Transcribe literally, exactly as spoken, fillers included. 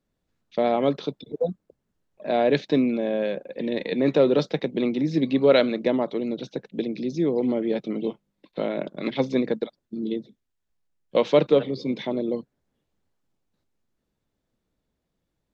فعملت خطه كده. عرفت ان ان ان انت لو دراستك كانت بالانجليزي بتجيب ورقه من الجامعه تقول ان دراستك كانت بالانجليزي وهم بيعتمدوها. فانا حظي اني كانت دراستي بالانجليزي. وفرت بقى فلوس امتحان اللغه.